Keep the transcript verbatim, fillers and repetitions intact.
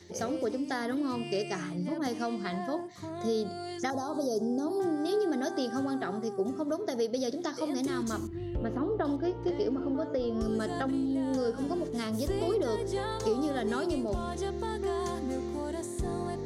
Cuộc sống của chúng ta, đúng hông? Kể cả hạnh phúc hay không hạnh phúc thì đâu đó bây giờ nó nếu như mà nói tiền không quan trọng thì cũng không đúng, tại vì bây giờ chúng ta không thể nào mà mà sống trong cái cái kiểu mà không có tiền, mà trong người không có một ngàn dính túi được. Kiểu như là nói như một